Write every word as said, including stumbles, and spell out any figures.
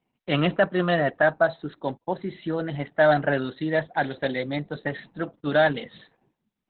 En esta primera etapa, sus composiciones estaban reducidas a los elementos estructurales.